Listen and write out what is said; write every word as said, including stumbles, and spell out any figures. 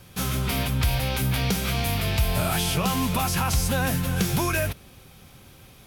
Až lampa zhasne, bude